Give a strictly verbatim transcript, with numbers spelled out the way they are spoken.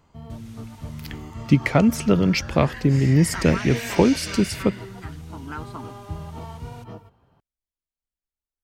Die Kanzlerin sprach dem Minister ihr vollstes Vertrauen